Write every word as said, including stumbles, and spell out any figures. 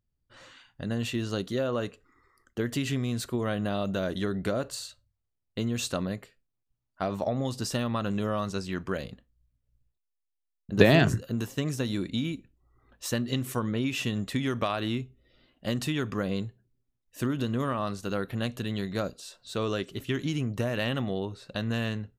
And then she's like, yeah, like they're teaching me in school right now that your guts in your stomach have almost the same amount of neurons as your brain. And the Damn. Things, and the things that you eat send information to your body and to your brain through the neurons that are connected in your guts. So like if you're eating dead animals and then